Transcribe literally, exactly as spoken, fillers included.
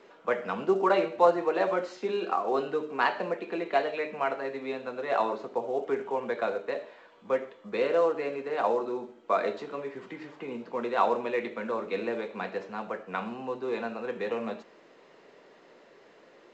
But ನಮ್ದು ಕೂಡ impossible but still ಒಂದು ಮ್ಯಾಥಮೆಟಿಕಲಿ ಕ್ಯಾಲ್ಕುಲೇಟ್ ಮಾಡ್ತಾ ಇದೀವಿ ಅಂತಂದ್ರೆ ಅವ್ರು ಸ್ವಲ್ಪ ಹೋಪ್ ಇಟ್ಕೊಳ್ಬೇಕಾಗತ್ತೆ. ಬಟ್ ಬೇರೆಯವ್ರದ್ದು ಏನಿದೆ ಅವ್ರದ್ದು ಹೆಚ್ಚು ಕಮ್ಮಿ ಫಿಫ್ಟಿ ಫಿಫ್ಟಿ ನಿಂತ್ಕೊಂಡಿದೆ, ಅವ್ರ ಮೇಲೆ ಡಿಪೆಂಡ್, ಅವ್ರು ಗೆಲ್ಲೇಬೇಕು ಮ್ಯಾಚಸ್ನ. ಬಟ್ ನಮ್ಮದು ಏನಂತಂದ್ರೆ ಬೇರೆಯವ್ರ ಮ್ಯಾಚ್